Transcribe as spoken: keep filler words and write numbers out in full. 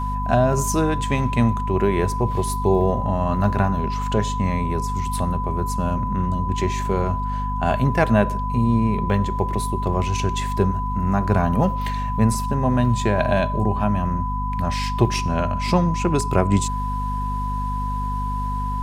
z dźwiękiem, który jest po prostu nagrany już wcześniej, jest wrzucony powiedzmy gdzieś w internet i będzie po prostu towarzyszyć w tym nagraniu. Więc w tym momencie uruchamiam nasz sztuczny szum, żeby sprawdzić,